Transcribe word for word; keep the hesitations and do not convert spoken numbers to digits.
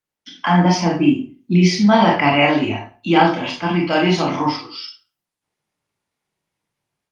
Han de servir l'istme de Carèlia i altres territoris als russos.